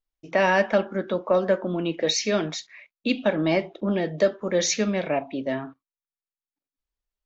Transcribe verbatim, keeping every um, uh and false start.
el protocol de comunicacions i permet una depuració més ràpida.